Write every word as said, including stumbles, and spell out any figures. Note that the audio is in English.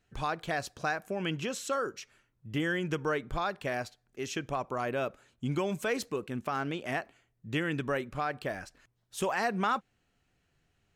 podcast platform and just search During the Break Podcast. It should pop right up. You can go on Facebook and find me at During the Break Podcast. So add my